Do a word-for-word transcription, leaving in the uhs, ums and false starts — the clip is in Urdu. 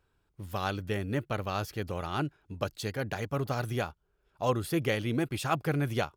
والدین نے پرواز کے دوران بچے کا ڈائپر اتار دیا اور اسے گیلی میں پیشاب کرنے دیا۔